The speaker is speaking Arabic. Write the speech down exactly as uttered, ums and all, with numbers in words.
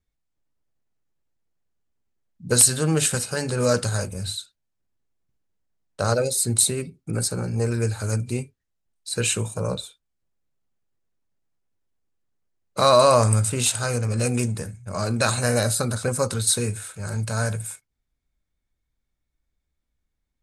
بس دول مش فاتحين دلوقتي حاجة بس. تعالى بس نسيب مثلا، نلغي الحاجات دي، سيرش وخلاص. اه اه، مفيش حاجة، ده مليان جدا. آه، ده احنا اصلا داخلين فترة صيف يعني، انت عارف.